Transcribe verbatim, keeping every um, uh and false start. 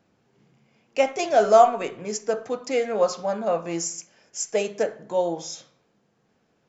Getting along with Mister Putin was one of his stated goals.